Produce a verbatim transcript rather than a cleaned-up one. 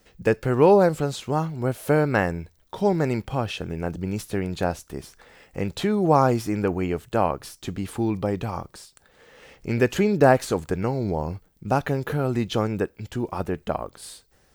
that Perrault and Francois were fair men, calm and impartial in administering justice, and too wise in the way of dogs to be fooled by dogs. In the twin decks of the Knoll Wall, Buck and Curly joined the two other dogs.